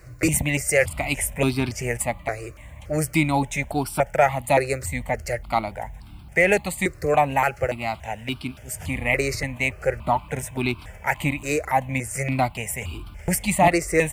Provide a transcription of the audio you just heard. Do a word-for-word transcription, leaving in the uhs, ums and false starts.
बीस मिलीसेट्स का एक्सप्लोजर झेल सकता है। उस दिन ओची को सत्रह हजार एम सी यू का झटका लगा। पहले तो सिर्फ थोड़ा लाल पड़ गया था, लेकिन उसकी रेडिएशन देखकर डॉक्टर्स बोले आखिर ये आदमी जिंदा कैसे है। उसकी सारी सेल्स